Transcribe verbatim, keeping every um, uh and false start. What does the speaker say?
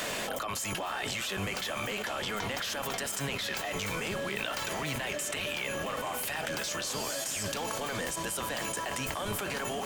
Come see why you should make Jamaica your next travel destination, and you may win a three-night stay in one of our fabulous resorts. You don't want to miss this event at the unforgettable